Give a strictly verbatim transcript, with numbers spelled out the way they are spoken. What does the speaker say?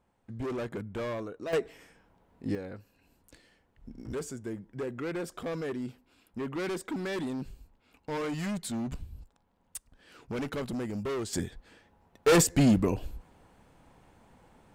Be like a dollar. Like, yeah. This is the the greatest comedy, the greatest comedian on YouTube when it comes to making bullshit. S P, bro.